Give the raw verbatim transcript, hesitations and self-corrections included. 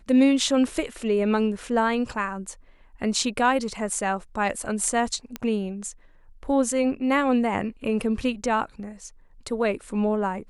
The moon shone fitfully among the flying clouds, and she guided herself by its uncertain gleams, pausing now and then in complete darkness to wait for more light.